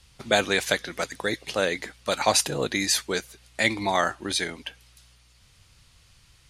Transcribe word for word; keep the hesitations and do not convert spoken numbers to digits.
Badly affected by the Great Plague, but hostilities with Angmar resumed.